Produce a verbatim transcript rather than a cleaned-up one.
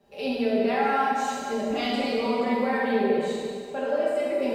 in your garage, in the pantry, laundry, wherever you wish. But at least everything's